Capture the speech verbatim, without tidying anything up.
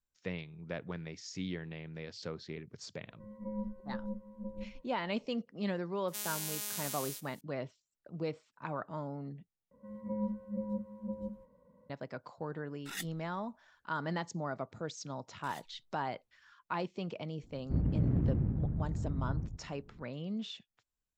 thing that when they see your name, they associate it with spam. Yeah. Yeah. And I think, you know, the rule of thumb, we've kind of always went with, with our own of like a quarterly email. Um, and that's more of a personal touch, but I think anything in the once a month type range